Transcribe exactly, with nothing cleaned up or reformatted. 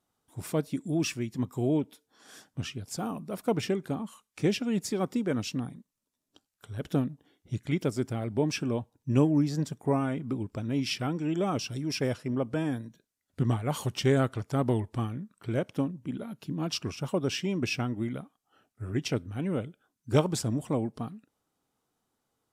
תקופת ייאוש והתמכרות, מה שיצר דווקא בשל כך קשר יצירתי בין השניים. קלפטון הקליט אז את האלבום שלו No Reason to Cry באולפני שאנגרילה שהיו שייכים לבנד. במהלך חודשי ההקלטה באולפן, קלפטון בילה כמעט שלושה חודשים בשאנגרילה, וריצ'רד מנואל גר בסמוך לאולפן.